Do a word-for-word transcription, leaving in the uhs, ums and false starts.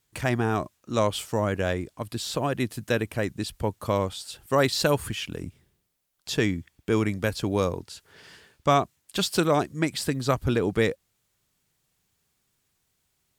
came out last Friday, I've decided to dedicate this podcast very selfishly to building better worlds. But just to like mix things up a little bit,